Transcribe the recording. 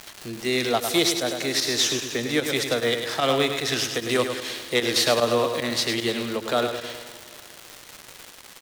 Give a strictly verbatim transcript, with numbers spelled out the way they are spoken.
de la fiesta que se suspendió, fiesta de Halloween que se suspendió el sábado en Sevilla en un local